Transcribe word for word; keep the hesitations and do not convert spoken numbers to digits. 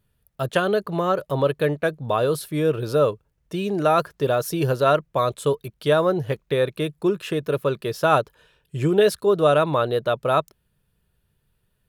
Achanakmar Amarkantak biosphere reserve तीन लाख तिरासी हज़ार पाँच सौ इक्यावन हेक्टेयर के कुल क्षेत्रफल के साथ यूनेस्को द्वारा मान्यता प्राप्त